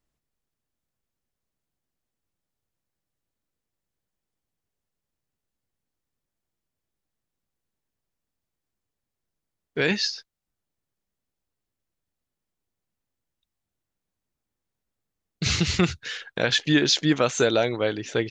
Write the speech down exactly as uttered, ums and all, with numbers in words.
Echt? Ja, Spiel, Spiel war sehr langweilig, sag ich.